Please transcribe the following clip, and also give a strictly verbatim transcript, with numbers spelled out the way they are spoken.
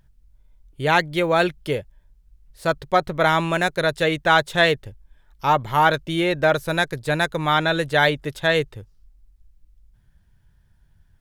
याज्ञवल्क्य शतपथ ब्राह्मणक रचयिता छथि आ भारतीय दर्शनक जनक मानल जाइत छथि।